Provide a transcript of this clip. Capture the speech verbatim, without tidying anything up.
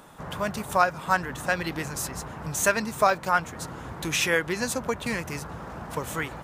twenty-five hundred family businesses in seventy-five countries to share business opportunities for free.